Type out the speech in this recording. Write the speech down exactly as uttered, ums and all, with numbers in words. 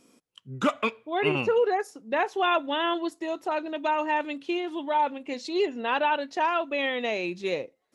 forty-two. That's that's why Juan was still talking about having kids with Robin, because she is not out of childbearing age yet.